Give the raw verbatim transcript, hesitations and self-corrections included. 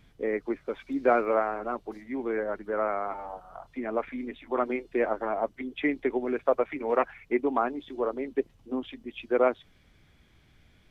eh, questa sfida tra Napoli e Juve arriverà fino alla fine, sicuramente avvincente come l'è stata finora, e domani sicuramente non si deciderà